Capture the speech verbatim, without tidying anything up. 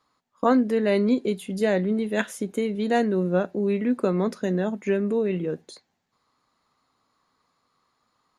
Rondelani étudia à l'université Villanova où il eut comme entraîneur Jumbo Elliott.